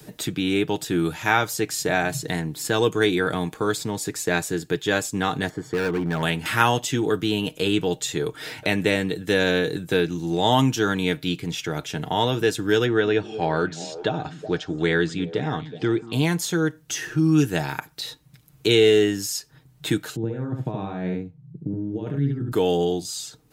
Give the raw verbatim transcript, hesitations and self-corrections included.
to be able to have success and celebrate your own personal successes, but just not necessarily knowing how to or being able to. And then the the long journey of deconstruction, all of this really, really hard stuff, which wears you down. The answer to that is to clarify what are your goals,